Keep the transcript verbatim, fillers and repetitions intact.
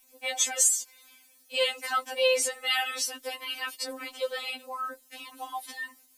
interests in companies and matters that they may have to regulate or be involved in.